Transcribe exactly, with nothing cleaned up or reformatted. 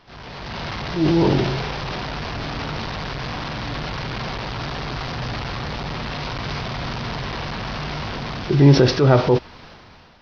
Whoa. It means I still have hope.